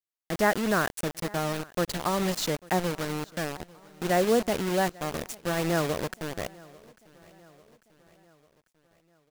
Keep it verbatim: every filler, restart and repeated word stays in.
I doubt you not, said Sir Gawain, for to all mischief everywhere you turn. Yet I would that you left all this, for I know what will come of it.